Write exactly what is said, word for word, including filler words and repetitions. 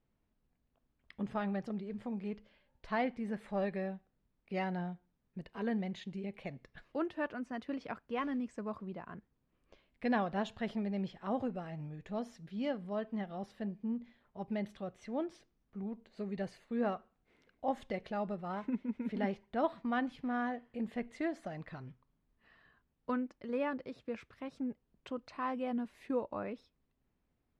Und vor allem, wenn es um die Impfung geht, teilt diese Folge gerne mit allen Menschen, die ihr kennt. Und hört uns natürlich auch gerne nächste Woche wieder an. Genau, da sprechen wir nämlich auch über einen Mythos. Wir wollten herausfinden, ob Menstruationsblut, so wie das früher oft der Glaube war, vielleicht doch manchmal infektiös sein kann. Und Lea und ich, wir sprechen total gerne für euch.